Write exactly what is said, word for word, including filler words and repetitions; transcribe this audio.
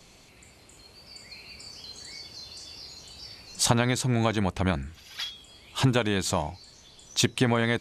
사냥에 성공하지 못하면 한자리에서 집게 모양의